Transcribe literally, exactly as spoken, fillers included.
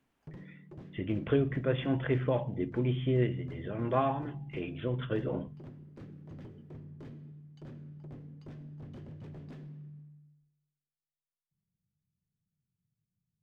C'est une préoccupation très forte des policiers et des gendarmes, et ils ont raison.